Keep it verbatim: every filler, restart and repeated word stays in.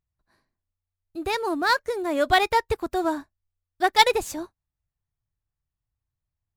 でもマー君が呼ばれたってことはわかるでしょ？